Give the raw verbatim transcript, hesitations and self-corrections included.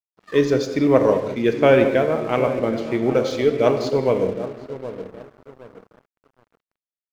És d'estil barroc i està dedicada a la Transfiguració del Salvador.